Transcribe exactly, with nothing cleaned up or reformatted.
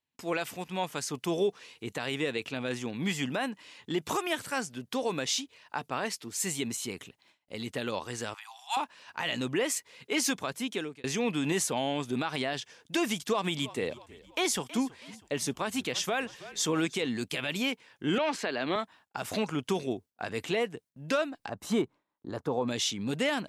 pour l'affrontement face au taureau est arrivé avec l'invasion musulmane, les premières traces de tauromachie apparaissent au seizième siècle. Elle est alors réservée au roi, à la noblesse, et se pratique à l'occasion de naissances, de mariages, de victoires militaires. Et surtout, elle se pratique à cheval, sur lequel le cavalier, lance à la main, affronte le taureau, avec l'aide d'hommes à pied. La tauromachie moderne